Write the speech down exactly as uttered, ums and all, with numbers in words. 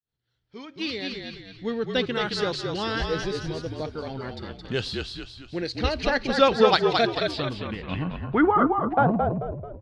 Who again, we were thinking to ourselves, why is this motherfucker on our team? Yes, yes, yes. When his contract was up, we're like, cut that son of a bitch. We were.